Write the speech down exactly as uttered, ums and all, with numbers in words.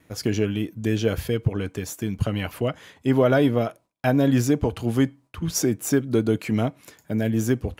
parce que je l'ai déjà fait pour le tester une première fois. Et voilà, il va analyser pour trouver tous ces types de documents, analyser pour